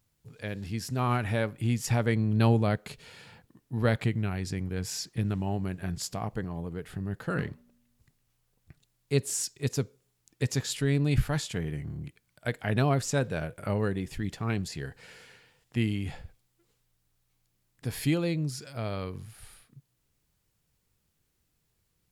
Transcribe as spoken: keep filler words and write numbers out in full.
and he's not have he's having no luck recognizing this in the moment and stopping all of it from occurring. It's it's a it's extremely frustrating. I, I know I've said that already three times here. The the feelings of